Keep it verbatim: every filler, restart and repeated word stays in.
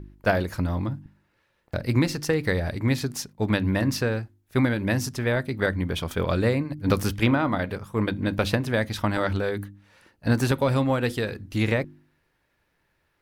tijdelijk genomen. Uh, ik mis het zeker, ja. Ik mis het om met mensen, veel meer met mensen te werken. Ik werk nu best wel veel alleen. En dat is prima, maar de, gewoon met, met patiënten werken is gewoon heel erg leuk. En het is ook wel heel mooi dat je direct